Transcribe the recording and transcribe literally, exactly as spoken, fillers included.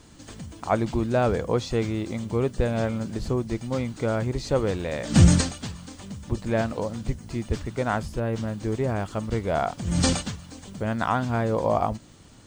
cali guulaawe oo sheegay in goortaan dhisoo degmooyinka Hirshabelle Puntland oo indigtii dadka ganacsiga maandooriyaha khamriga fanaan caan hayo oo